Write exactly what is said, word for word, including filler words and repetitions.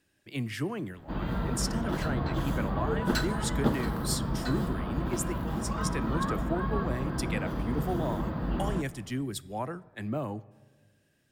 enjoying your lawn instead of trying to keep it alive, there's good news. TruGreen is the easiest and most affordable way to get a beautiful lawn. All you have to do is water and mow